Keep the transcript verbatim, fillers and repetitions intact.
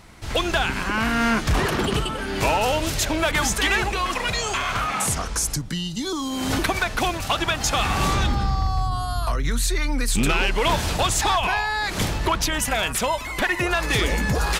온다. 엄청나게 웃기는 Sucks to be you. 컴백홈 어드벤처. Are you seeing this too? 날 보러 어서. 꽃을 사랑한 소 페르디난드.